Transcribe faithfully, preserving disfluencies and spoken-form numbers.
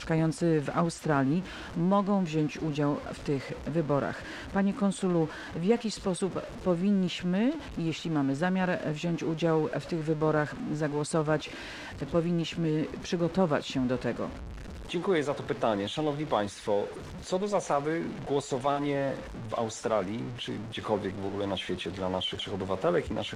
mieszkający w Australii mogą wziąć udział w tych wyborach. Panie konsulu, w jaki sposób powinniśmy, jeśli mamy zamiar wziąć udział w tych wyborach, zagłosować, powinniśmy przygotować się do tego? Dziękuję za to pytanie. Szanowni Państwo, co do zasady głosowanie w Australii, czy gdziekolwiek w ogóle na świecie dla naszych obywatelek i naszych